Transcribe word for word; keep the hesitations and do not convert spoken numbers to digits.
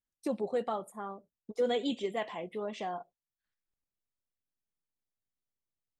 就不会爆仓，你就能一直在牌桌上。